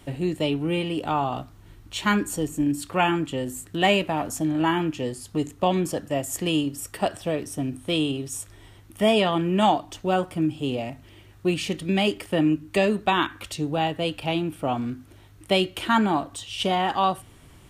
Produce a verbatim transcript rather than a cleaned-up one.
for who they really are. Chancers and scroungers, layabouts and loungers with bombs up their sleeves, cutthroats and thieves. They are not welcome here. We should make them go back to where they came from. They cannot share our